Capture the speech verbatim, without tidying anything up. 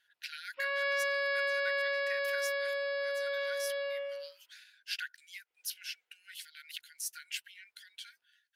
Klar kann man das auch an seiner Qualität festmachen, weil seine Leistung eben auch stagnierten zwischendurch, weil er nicht konstant spielen konnte.